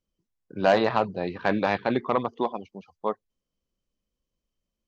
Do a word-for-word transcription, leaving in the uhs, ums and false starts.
لاي حد، هيخلي هيخلي القناه مفتوحه مش مشفره.